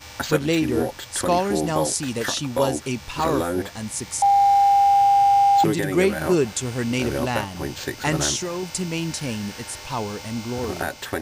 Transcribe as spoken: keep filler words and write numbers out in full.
But later, scholars now see that she was a powerful and successful. She did great good to her native land and strove to maintain its power and glory.